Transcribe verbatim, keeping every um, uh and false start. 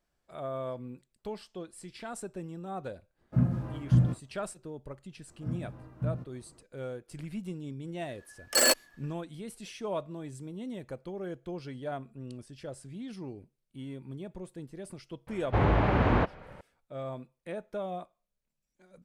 э, то, что сейчас это не надо, и что сейчас этого практически нет, да, то есть э, телевидение меняется. Но есть еще одно изменение, которое тоже я м, сейчас вижу, и мне просто интересно, что ты об этом думаешь. Э, это